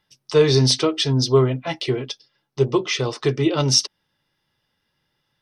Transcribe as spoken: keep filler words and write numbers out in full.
If those instructions were inaccurate, the bookshelf could be unstable.